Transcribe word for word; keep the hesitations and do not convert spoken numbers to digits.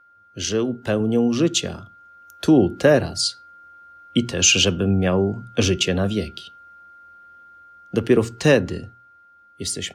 żył pełnią życia, tu, teraz i też, żebym miał życie na wieki. Dopiero wtedy jesteśmy